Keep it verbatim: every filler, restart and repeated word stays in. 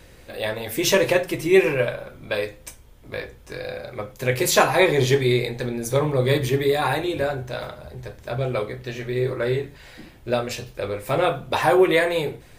يعني في شركات كتير بقت بقت ما بتركزش على حاجه غير جي بي اي. انت بالنسبه لهم لو جايب جي بي اي عالي لا انت انت بتتقبل، لو جبت جي بي اي قليل لا مش هتتقبل. فانا بحاول يعني